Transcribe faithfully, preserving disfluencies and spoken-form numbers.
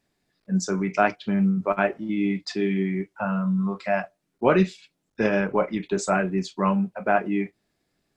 And so we'd like to invite you to um, look at what if the what you've decided is wrong about you